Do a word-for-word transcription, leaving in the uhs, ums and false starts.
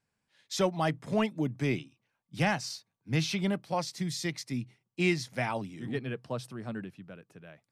So my point would be, yes, Michigan at plus two sixty is value. You're getting it at plus three hundred if you bet it today.